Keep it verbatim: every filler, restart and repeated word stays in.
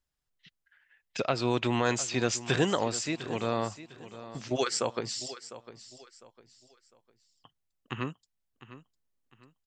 D- Also du meinst, wie das drin aussieht oder wo es auch ist? Mhm.